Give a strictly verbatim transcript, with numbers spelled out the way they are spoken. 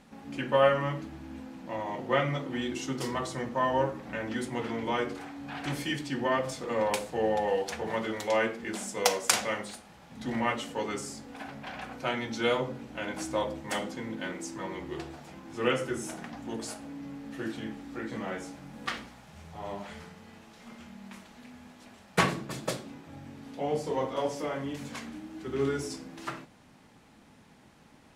Key parameter, uh, when we shoot on maximum power and use modeling light, two hundred fifty watt uh, for, for modeling light is uh, sometimes too much for this tiny gel, and it starts melting and smell not good. The rest is looks pretty pretty nice. Uh, also, what else I need to do this?